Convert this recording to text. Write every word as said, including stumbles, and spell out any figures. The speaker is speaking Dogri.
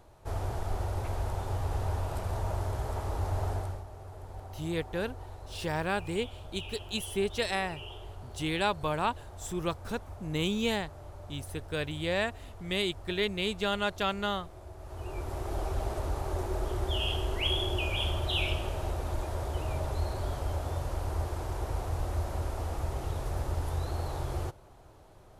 थिएटर शैह्‌रा दे इक हिस्से च ऐ जेह्ड़ा बड़ा सुरक्खत नेईं ऐ, इस करियै में इक्कले नेईं जाना चाह्न्नां।